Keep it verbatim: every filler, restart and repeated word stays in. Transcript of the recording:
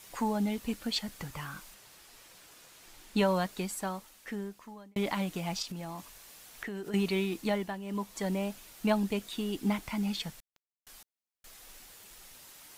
구원을 베푸셨도다. 여호와께서 그 구원을 알게 하시며 그 의를 열방의 목전에 명백히 나타내셨다.